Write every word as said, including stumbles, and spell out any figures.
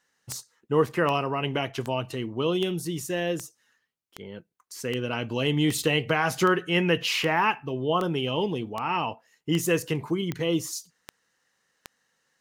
North Carolina running back Javonte Williams, he says. Can't say that I blame you, Stank Bastard. In the chat, the one and the only. Wow. He says, can Kwity Paye